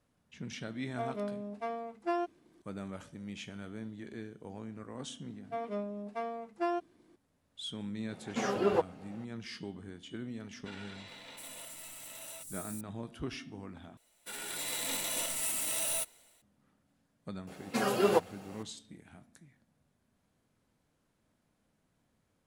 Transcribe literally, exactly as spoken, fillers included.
چون شبیه حقه. آدم وقتی میشنوه میگه آقا اینو راست میگن. سمیت شبه، دید میگن شبهه. چرا میگن شبهه؟ لانها تشبه الحق. آدم فکر درستی حقیه.